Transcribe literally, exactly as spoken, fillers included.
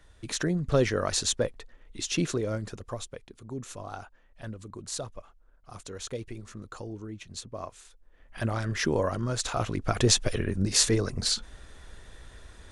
Extreme pleasure, I suspect, is chiefly owing to the prospect of a good fire and of a good supper, after escaping from the cold regions above, and I am sure I most heartily participated in these feelings.